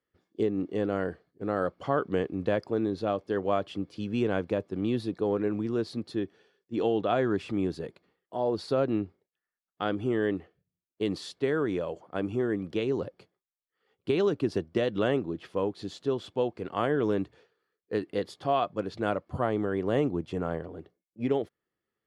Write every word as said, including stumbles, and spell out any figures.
in in our in our apartment, and Declan is out there watching T V, and I've got the music going, and we listen to the old Irish music. All of a sudden, I'm hearing in stereo, I'm hearing Gaelic. Gaelic is a dead language, folks. It's still spoken in Ireland. It's taught, but it's not a primary language in Ireland. You don't